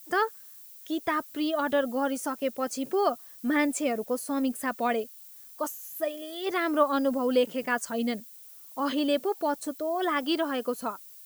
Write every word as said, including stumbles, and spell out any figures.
त किताब प्रि-अर्डर गरिसकेपछि पो मान्छेहरूको समीक्षा पढेँ। कसैले राम्रो अनुभव लेखेका छैनन्। अहिले पो पछुतो लागिरहेको छ।